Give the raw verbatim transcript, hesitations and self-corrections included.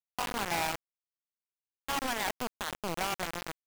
เข้ามาแล้วเข้ามาแล้วถึงสามถึงรอบแล้ว